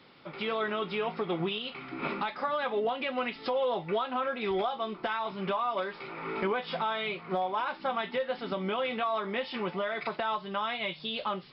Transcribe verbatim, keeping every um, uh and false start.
Deal or No Deal for the Wii. I currently have a one-game winning total of one hundred eleven thousand dollars, in which I, the last time I did this was a million dollar mission with Larry four thousand nine, and he unfortunately